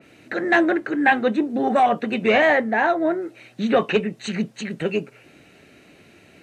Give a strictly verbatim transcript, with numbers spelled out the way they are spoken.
끝난 건 끝난 거지 뭐가 어떻게 돼? 나 오늘 이렇게도 지긋지긋하게